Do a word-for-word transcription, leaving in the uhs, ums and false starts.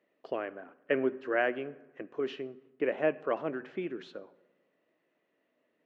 climb out. And with dragging and pushing, get ahead for a hundred feet or so.